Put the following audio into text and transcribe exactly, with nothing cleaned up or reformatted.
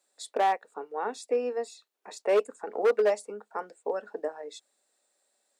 Sprake fan moarnsstevens as teken fan oerbelêsting fan de foarige deis.